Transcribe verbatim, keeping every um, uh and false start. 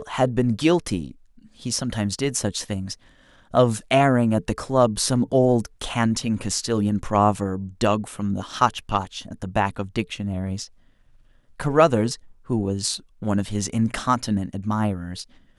had been guilty, he sometimes did such things, of airing at the club some old canting Castilian proverb dug from the hotchpotch at the back of dictionaries. Carruthers, who was one of his incontinent admirers,